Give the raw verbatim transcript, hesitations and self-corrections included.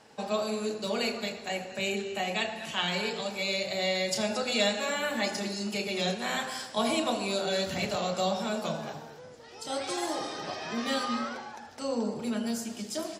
我要努力俾俾大家睇我嘅誒唱歌嘅樣啦，係做演技嘅樣啦。我希望要誒睇到我到香港㗎。저도 오면 또 우리 만날 수 있겠죠?